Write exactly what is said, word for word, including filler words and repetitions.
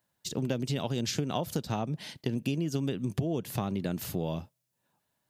um damit die auch ihren schönen Auftritt haben, dann gehen die so mit dem Boot, fahren die dann vor.